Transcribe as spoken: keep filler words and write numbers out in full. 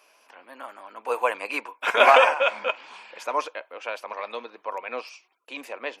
No, no, no puede jugar en mi equipo. Vale. Estamos, o sea, estamos hablando de por lo menos quince al mes.